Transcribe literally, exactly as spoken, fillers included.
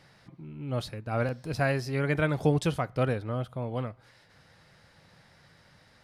No sé, a ver, o sea, es, yo creo que entran en juego muchos factores, ¿no? Es como, bueno...